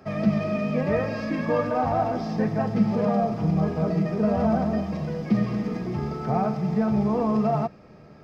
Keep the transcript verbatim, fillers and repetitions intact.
και σηκωνάσαι κάτι πράγματα μικρά, κάτια μου όλα